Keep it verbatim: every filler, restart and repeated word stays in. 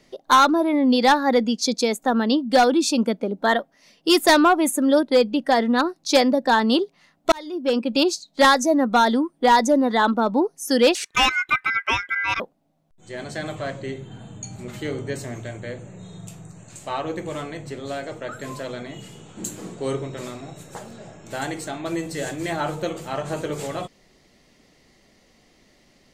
ఆమరణ నిరాహార దీక్ష చేస్తామని గౌరీశంకర్ తెలిపారు. ఈ సమావేశంలో రెడ్డి కరుణ, చందక అనిల్, పల్లి వెంకటేష్, రాజన్న బాలు, రాజన్న రాంబాబు, సురేష్. జనసేన పార్టీ ముఖ్య ఉద్దేశం ఏంటంటే పార్వతీపురాన్ని జిల్లాగా ప్రకటించాలని కోరుకుంటున్నాము. దానికి సంబంధించి అన్ని అర్హతలు అర్హతలు కూడా